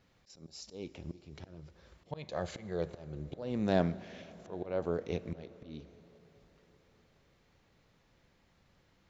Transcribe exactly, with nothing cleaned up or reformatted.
makes a mistake, and we can kind of point our finger at them and blame them for whatever it might be.